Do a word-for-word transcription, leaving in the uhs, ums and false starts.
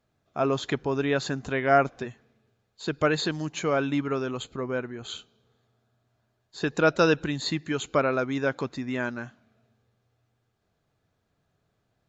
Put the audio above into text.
a los que podrías entregarte se parece mucho al libro de los Proverbios. Se trata de principios para la vida cotidiana.